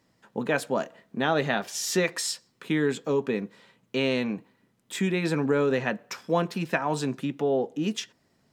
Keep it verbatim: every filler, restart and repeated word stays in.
Well, guess what? Now they have six piers open. In two days in a row, they had twenty thousand people each.